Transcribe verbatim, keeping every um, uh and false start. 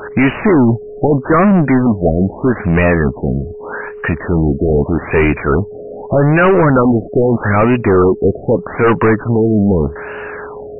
You see, what John Beard wants is managing, continued Dorothy sagely, and no one understands how to do it except Sir Briggs Mortimer.